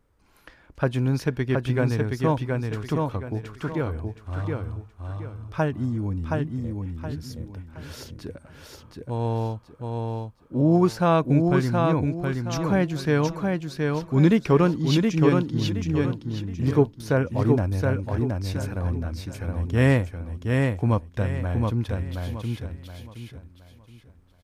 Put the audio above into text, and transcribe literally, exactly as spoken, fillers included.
파주는 새벽에 비가 내려서 비가 내려서 촉촉하고 촉촉해요. 팔이이오님 팔이이오님이셨습니다. 자, 자, 어, 어, 오사공팔님은요. 축하해 주세요. 축하해 주세요. 오늘이 결혼 이십 주년 이십 주년 일곱 살 어린 아내랑 어린 아내를 사랑하는 남편에게 고맙다는 말 좀 잘 말 좀 잘 말 좀 잘